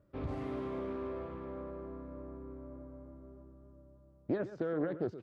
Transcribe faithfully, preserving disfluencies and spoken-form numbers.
Yes, sir, Rick is